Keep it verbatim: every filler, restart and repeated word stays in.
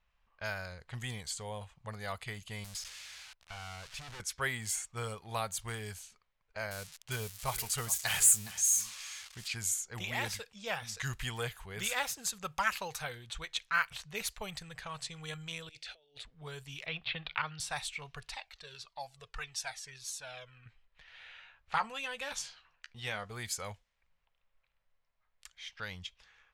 uh, convenience store, one of the arcade games, uh, T-Bird sprays the lads with uh, the Battletoads essence, which is a the weird, es- yes, goopy liquid. The essence of the Battletoads, which at this point in the cartoon we are merely told were the ancient ancestral protectors of the princess's um, family, I guess? Yeah, I believe so. Strange.